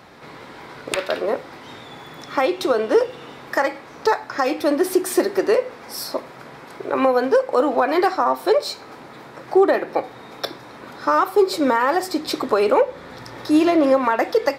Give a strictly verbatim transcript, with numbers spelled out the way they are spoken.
இதை பாருங்கள், ஹைட் வந்து கரெக்டாக ஹைட் வந்து சிக்ஸ் இருக்குது. ஸோ நம்ம வந்து ஒரு ஒன் அண்ட் ஹாஃப் இன்ச் கூட எடுப்போம். ஹாஃப் இன்ச் மேலே ஸ்டிச்சுக்கு போயிடும். கீழே நீங்கள் மடக்கி தைக்க